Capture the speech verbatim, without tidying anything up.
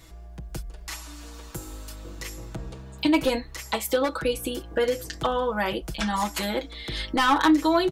And again, I still look crazy, but it's all right and all good. Now I'm going